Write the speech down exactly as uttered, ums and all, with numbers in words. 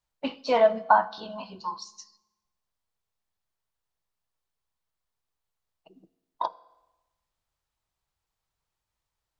Picture अभी बाकी है मेरी दोस्त।